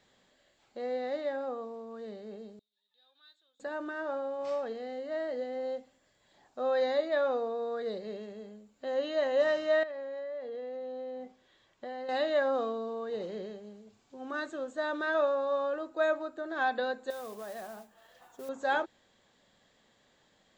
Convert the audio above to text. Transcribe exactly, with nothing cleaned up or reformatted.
yeah yeah oh yeah. Sama oh yeah yeah yeah. Oh yeah yeah oh yeah. Yeah yeah yeah yeah. Yeah yeah oh yeah. Uma susama oh lukwe butuna dote obaya. Susama